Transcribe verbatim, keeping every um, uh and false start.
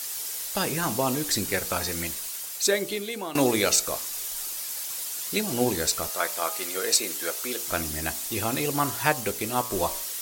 Tai ihan vaan yksinkertaisemmin, senkin limanuljaska. Limanuljaska taitaakin jo esiintyä pilkkanimenä ihan ilman Haddockin apua,